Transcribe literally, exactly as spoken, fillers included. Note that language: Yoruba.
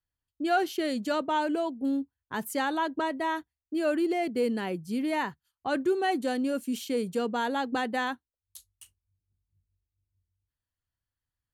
Ní ó ṣe ìjọba ológun àti alágbádá ní orílẹ̀-èdè Nàìjíríà, ọdún mẹ́jọ ni ó fi ṣe ìjọba alágbádá.